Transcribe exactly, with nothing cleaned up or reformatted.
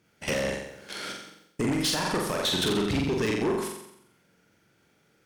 They make sacrifices of the people they work for.